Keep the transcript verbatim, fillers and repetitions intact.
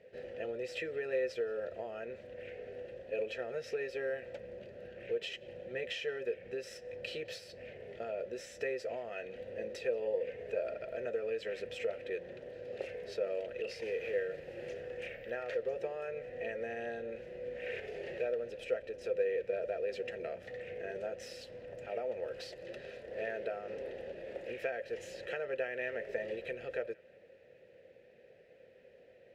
And when these two relays are on, it'll turn on this laser, which makes sure that this keeps, uh, this stays on until the, another laser is obstructed. So you'll see it here. Now they're both on, and then the other one's obstructed, so they the, that laser turned off. And that's how that one works. And um, in fact, it's kind of a dynamic thing. You can hook up